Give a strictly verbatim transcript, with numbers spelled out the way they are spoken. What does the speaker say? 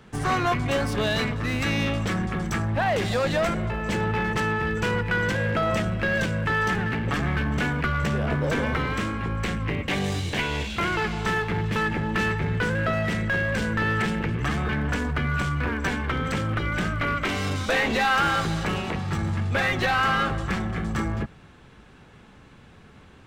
Solo pienso en ti. Hey, yo, yo. Te adoro. Ven ya, ven ya.